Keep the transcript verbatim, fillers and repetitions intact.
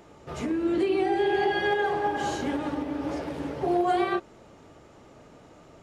To the